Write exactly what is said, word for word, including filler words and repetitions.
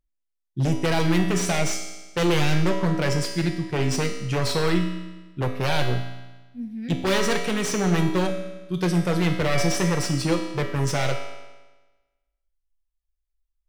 Literalmente estás peleando contra ese espíritu que dice yo soy lo que hago. Uh-huh. Y puede ser que en este momento tú te sientas bien, pero haz este ejercicio de pensar